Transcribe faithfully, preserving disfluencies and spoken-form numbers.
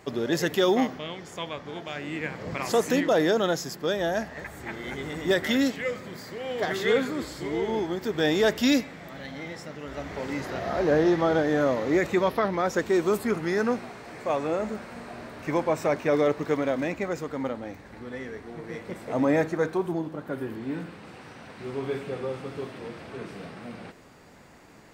Esse aqui é o... Papão de Salvador, Bahia, Brasil. Só tem baiano nessa Espanha, é? Sim. E aqui? Caxias do Sul. Caxias do Sul, muito bem. E aqui? Maranhense, naturalizado paulista. Olha aí, Maranhão. E aqui uma farmácia, aqui é Ivan Firmino falando. Que vou passar aqui agora pro cameraman. Quem vai ser o cameraman? Segurei, velho, que eu vou ver aqui. Amanhã aqui vai todo mundo pra academia. Eu vou ver aqui agora quanto eu tô.